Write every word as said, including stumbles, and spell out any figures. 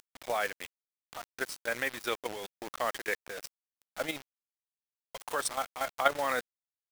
apply to me. This, and maybe Zilpha will, will contradict this. I mean, of course, I, I, I want to